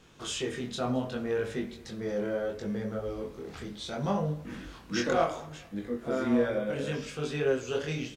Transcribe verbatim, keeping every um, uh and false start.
Você fica a mão também era feito também também feito à mão, os carros. Uh, por exemplo, fazer os arreios